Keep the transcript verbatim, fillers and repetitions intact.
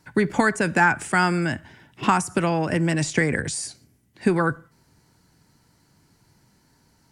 reports of that from hospital administrators who were